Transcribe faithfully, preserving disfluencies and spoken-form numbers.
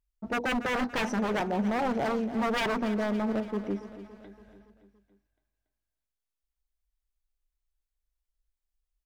Tampoco en todas las casas, digamos, ¿no? Hay lugares donde hay más grafitis.